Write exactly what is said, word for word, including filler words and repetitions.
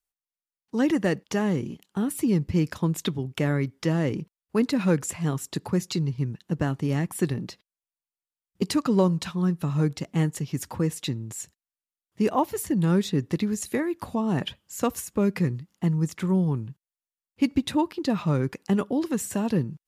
Later that day, R C M P Constable Gary Day went to Hoag's house to question him about the accident. It took a long time for Hoag to answer his questions. The officer noted that he was very quiet, soft-spoken and withdrawn. He'd be talking to Hoag and all of a sudden